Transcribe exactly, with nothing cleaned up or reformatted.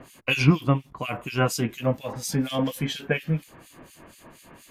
ajuda-me, claro que eu já sei que eu não posso assinar uma ficha técnica